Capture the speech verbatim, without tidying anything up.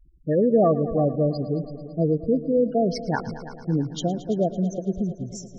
Very well, replied Rosalie. I will take your advice, Captain, and enchant the weapons of the Pinkies.